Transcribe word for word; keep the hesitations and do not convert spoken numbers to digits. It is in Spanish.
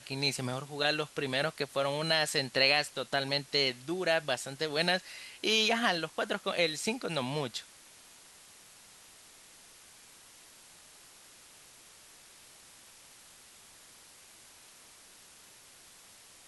que inicie, mejor jugar los primeros, que fueron unas entregas totalmente duras, bastante buenas. Y ajá, los cuatro, el cinco no mucho.